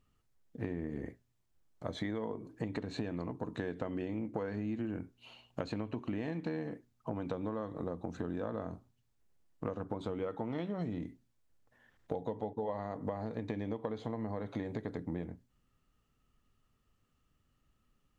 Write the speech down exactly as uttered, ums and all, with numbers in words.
eh, ha sido en creciendo, ¿no? Porque también puedes ir haciendo tus clientes, aumentando la, la confiabilidad, la, la responsabilidad con ellos y poco a poco vas, vas entendiendo cuáles son los mejores clientes que te convienen.